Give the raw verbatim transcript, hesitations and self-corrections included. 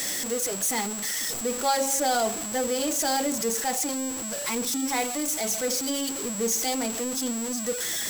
this exam, because uh, the way sir is discussing, and he had this, especially this time I think he used